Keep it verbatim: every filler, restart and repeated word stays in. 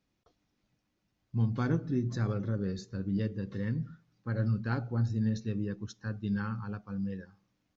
Mon pare utilitzava el revés del bitllet de tren per anotar quants diners li havia costat dinar a la Palmera.